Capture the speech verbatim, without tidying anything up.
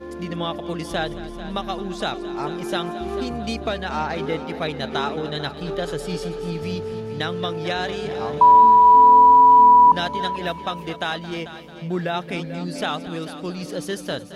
din ng mga kapulisan makausap ang isang hindi pa na-identify na tao na nakita sa C C T V nang mangyari ang natin ang ilang pang detalye mula kay New South Wales Police Assistant